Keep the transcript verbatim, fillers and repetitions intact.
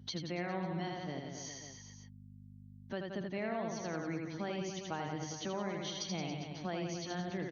to barrel methods. But the barrels are replaced by the storage tank placed under